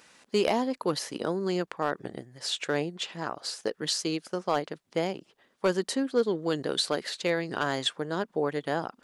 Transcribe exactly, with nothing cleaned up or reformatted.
The attic was the only apartment in this strange house that received the light of day, for the two little windows like staring eyes were not boarded up.